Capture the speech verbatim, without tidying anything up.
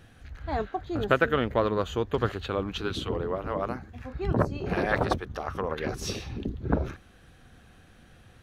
Eh, un pochino. Aspetta sì. Che lo inquadro da sotto perché c'è la luce del sole, guarda, guarda. Un pochino sì. Eh, che spettacolo, ragazzi.